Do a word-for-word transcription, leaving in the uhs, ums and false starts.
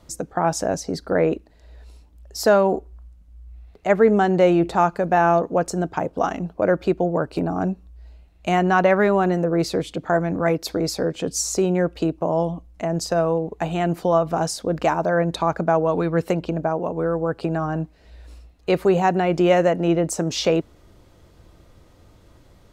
It's the process. He's great. So every Monday you talk about what's in the pipeline. What are people working on? And not everyone in the research department writes research. It's senior people. And so a handful of us would gather and talk about what we were thinking about, what we were working on. If we had an idea that needed some shape,